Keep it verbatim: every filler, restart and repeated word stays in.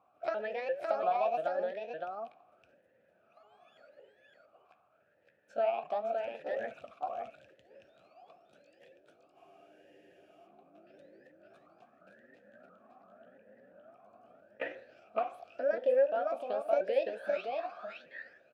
Oh my god, oh my god, it's not loaded at all. Swear, I've done this before. Look, it feels so good, so good.